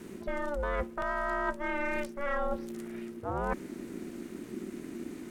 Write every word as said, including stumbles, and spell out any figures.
to my father's house. For